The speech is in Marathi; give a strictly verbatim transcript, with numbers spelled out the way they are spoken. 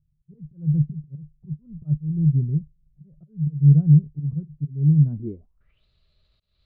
हे चलचित्र कुठून पाठवले गेले हे अल जझीराने उघड केलेले नाहीये.